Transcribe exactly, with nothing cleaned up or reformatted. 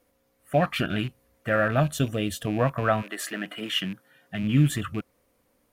Fortunately, there are lots of ways to work around this limitation and use it with